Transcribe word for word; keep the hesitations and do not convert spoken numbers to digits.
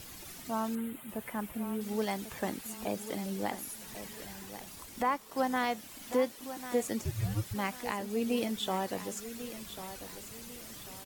from the company Wool and Prince, based in the U S. Back when I did this interview with Mac, I really enjoyed it.